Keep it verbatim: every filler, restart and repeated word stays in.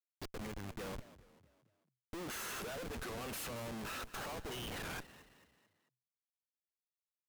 Where did we go? Oof, that would have gone from probably